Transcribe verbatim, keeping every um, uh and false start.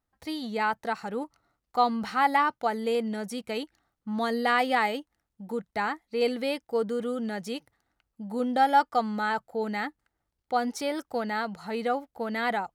यात्रीयात्राहरू कम्भालापल्ले नजिकै मल्ल्याय गुट्टा, रेलवे कोदुरूनजिक गुन्डलकम्मा कोना, पेन्चलकोना, भैरवकोना र